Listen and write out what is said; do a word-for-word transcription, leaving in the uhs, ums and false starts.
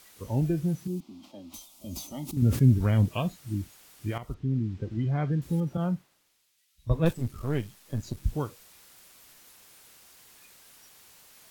our own businesses and, and, and strengthen the things around us, the, the opportunities that we have influence on. But let's encourage and support